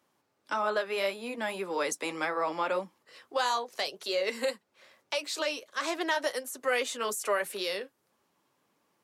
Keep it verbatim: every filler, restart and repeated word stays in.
Oh, Olivia, you know you've always been my role model. Well, thank you. Actually, I have another inspirational story for you.